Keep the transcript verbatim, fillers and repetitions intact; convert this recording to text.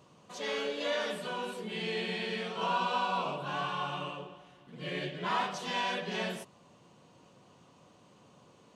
Cię Jezus miłował, gdy dla Ciebie